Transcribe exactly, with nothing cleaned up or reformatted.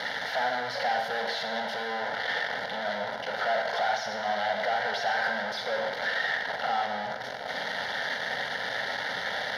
family was Catholic. She went through, you know, the prep classes and all that, got her sacraments, but um,